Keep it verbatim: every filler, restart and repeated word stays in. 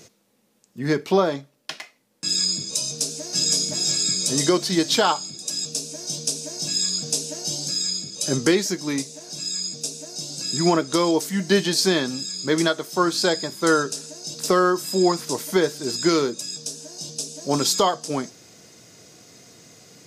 You hit play. And you go to your chop. And basically, you want to go a few digits in. Maybe not the first, second, third. Third, fourth, or fifth is good on the start point.